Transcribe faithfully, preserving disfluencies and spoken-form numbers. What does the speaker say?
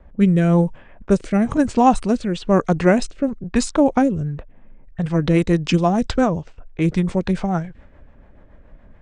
We know that Franklin's last letters were addressed from Disco Island and were dated July twelfth, eighteen forty-five.